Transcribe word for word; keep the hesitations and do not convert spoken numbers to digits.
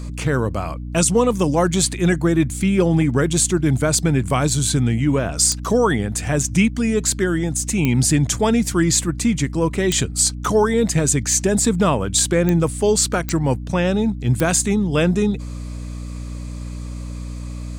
care about. As one of the largest integrated fee-only registered investment advisors in the U S, Corient has deeply experienced teams in twenty-three strategic locations. Corient has extensive knowledge spanning the full spectrum of planning, investing, lending,